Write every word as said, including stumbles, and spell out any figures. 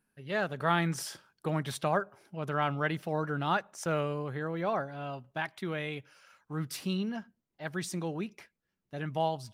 Yeah, the grind's going to start, whether I'm ready for it or not. So here we are, uh, back to a routine every single week that involves